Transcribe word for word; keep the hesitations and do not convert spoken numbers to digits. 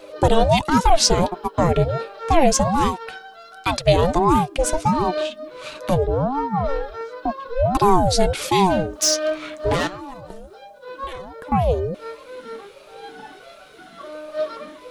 But on the other side of the garden, there is a lake, and beyond the lake is a village, and meadows and fields, now green.